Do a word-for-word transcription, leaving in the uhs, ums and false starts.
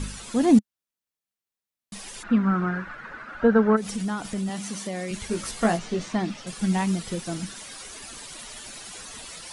What a... he murmured, though the words had not been necessary to express his sense of her magnetism.